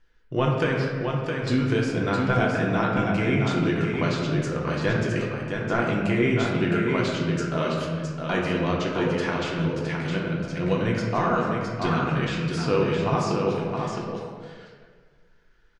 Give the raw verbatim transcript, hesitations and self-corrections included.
One thing, one thing, do this and not that, and not engage the bigger questions of identity, not engage the bigger questions of ideological attachment, attachment, and what makes our denomination so impossible, impossible.